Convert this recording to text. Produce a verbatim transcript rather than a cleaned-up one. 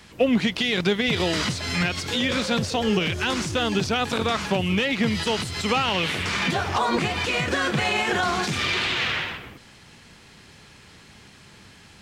Omgekeerde wereld met Iris en Sander aanstaande zaterdag van negen tot twaalf. De omgekeerde wereld.